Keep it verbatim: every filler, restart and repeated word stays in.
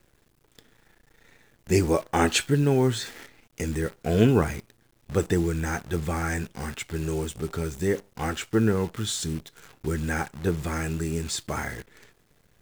They were entrepreneurs in their own right, but they were not divine entrepreneurs because their entrepreneurial pursuits were not divinely inspired.